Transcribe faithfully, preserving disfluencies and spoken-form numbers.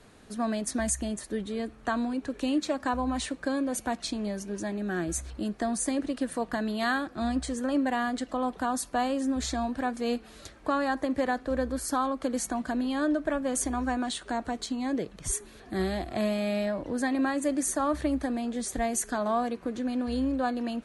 Os momentos mais quentes do dia está muito quente e acabam machucando as patinhas dos animais. Então, sempre que for caminhar, antes lembrar de colocar os pés no chão para ver qual é a temperatura do solo que eles estão caminhando, para ver se não vai machucar a patinha deles. É, é, os animais eles sofrem também de estresse calórico, diminuindo a alimentação